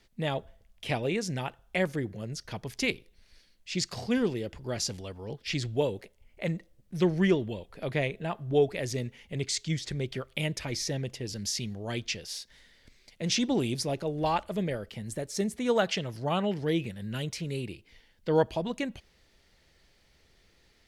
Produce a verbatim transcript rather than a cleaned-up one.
Now, Kelly is not everyone's cup of tea. She's clearly a progressive liberal. She's woke, and the real woke, okay? Not woke as in an excuse to make your anti-Semitism seem righteous. And she believes, like a lot of Americans, that since the election of Ronald Reagan in nineteen eighty, the Republican